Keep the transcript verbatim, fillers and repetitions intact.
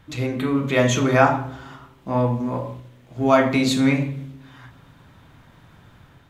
Thank you, Priyanshu Bhaiya, uh, who are teach me.